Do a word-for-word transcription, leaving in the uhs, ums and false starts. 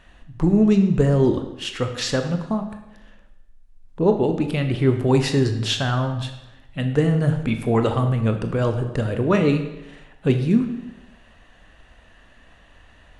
booming bell struck seven o'clock. Bobo began to hear voices and sounds, and then, before the humming of the bell had died away, a youth